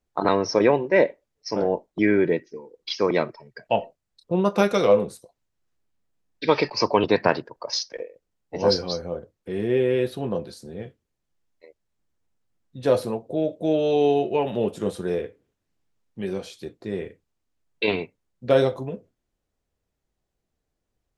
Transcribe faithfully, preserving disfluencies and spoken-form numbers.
アナウンスを読んで、そはい。の優劣を競い合う大会あ、で、そんな大会があるんですか？自分は結構そこに出たりとかして目指はいしてました。はいはい。ええ、そうなんですね。じゃあ、その高校はもちろんそれ目指してて、ええ。大学も？